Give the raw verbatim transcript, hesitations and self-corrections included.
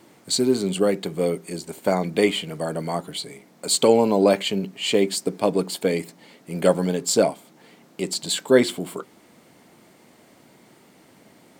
A citizen's right to vote is the foundation of our democracy. A stolen election shakes the public's faith in government itself. It's disgraceful for